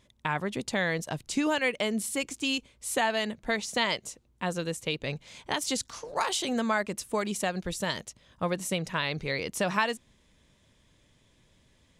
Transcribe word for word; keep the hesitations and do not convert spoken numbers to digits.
average returns of two hundred sixty-seven percent as of this taping. And that's just crushing the market's forty-seven percent over the same time period. So how does